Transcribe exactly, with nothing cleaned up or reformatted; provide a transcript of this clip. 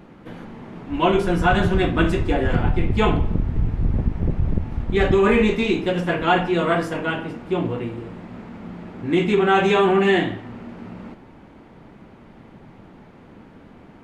मौलिक संसाधन से उन्हें वंचित किया जा रहा है। आखिर क्यों? यह दोहरी नीति केंद्र सरकार की और राज्य सरकार की क्यों हो रही है? नीति बना दिया उन्होंने